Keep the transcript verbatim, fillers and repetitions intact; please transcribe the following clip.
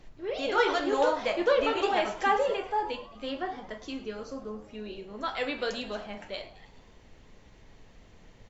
really they don't even you know don't, that you don't they even really know have sekali later they they even have the kids they also don't feel it you know not everybody will have that